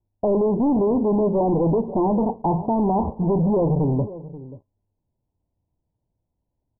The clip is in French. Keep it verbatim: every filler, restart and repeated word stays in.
Elle est gelée de novembre-décembre à fin mars début avril.